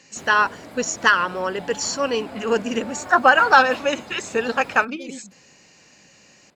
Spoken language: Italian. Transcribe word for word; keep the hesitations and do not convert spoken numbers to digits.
Sta quest'amo, le persone in devo dire questa parola per vedere se la capisc